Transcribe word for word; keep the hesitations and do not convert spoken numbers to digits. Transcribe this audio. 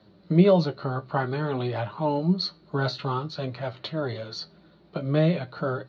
Meals occur primarily at homes, restaurants, and cafeterias, but may occur